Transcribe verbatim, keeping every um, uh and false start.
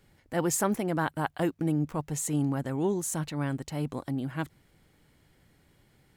There was something about that opening proper scene where they're all sat around the table and you have